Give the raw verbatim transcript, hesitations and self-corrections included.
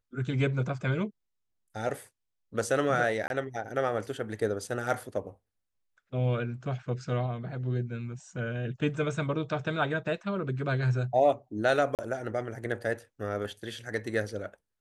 بيورك الجبنه بتعرف تعمله؟ عارف، بس انا ما يعني انا ما انا ما عملتوش قبل كده، بس انا عارفه طبعا. اه التحفه بصراحه، بحبه جدا. بس آه، البيتزا مثلا برضو بتعرف تعمل العجينه بتاعتها ولا بتجيبها جاهزه؟ اه لا لا ب... لا انا بعمل العجينه بتاعتي، ما بشتريش الحاجات دي جاهزه لا.